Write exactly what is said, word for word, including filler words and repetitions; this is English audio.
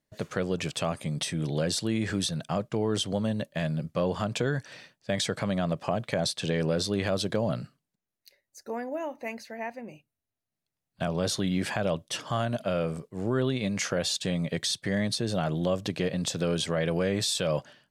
The privilege of talking to Leslie, who's an outdoors woman and bow hunter. Thanks for coming on the podcast today, Leslie. How's it going? It's going well. Thanks for having me. Now, Leslie, you've had a ton of really interesting experiences, and I'd love to get into those right away. So